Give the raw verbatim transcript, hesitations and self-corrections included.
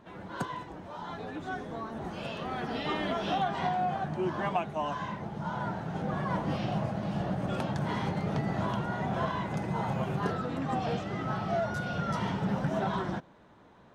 Do the grandma collar.